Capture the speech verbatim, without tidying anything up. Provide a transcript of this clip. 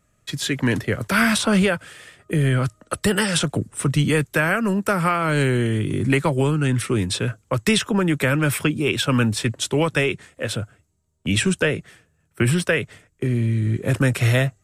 sit segment her. Og der er så her, øh, og, og den er altså god, fordi at der er nogen, der har øh, lækker rådende influenza, og det skulle man jo gerne være fri af, så man til den store dag, altså Jesus dag, fødselsdag, øh, at man kan have